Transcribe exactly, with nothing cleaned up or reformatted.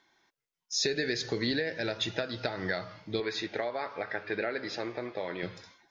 Sede vescovile è la città di Tanga, dove si trova la cattedrale di Sant'Antonio.